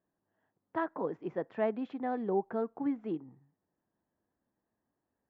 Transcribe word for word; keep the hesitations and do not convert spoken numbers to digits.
Tacos is a traditional local cuisine.